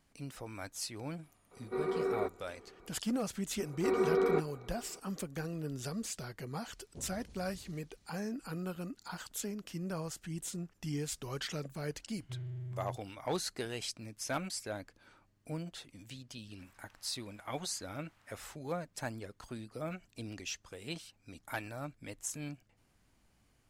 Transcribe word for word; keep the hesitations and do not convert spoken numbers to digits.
Information über die Arbeit. Das Kinohospiz hier in Bethel hat genau das am vergangenen Samstag gemacht, zeitgleich mit allen anderen achtzehn Kinderhospizen, die es deutschlandweit gibt. Warum ausgerechnet Samstag und wie die Aktion aussah, erfuhr Tanja Krüger im Gespräch mit Anna Metzen.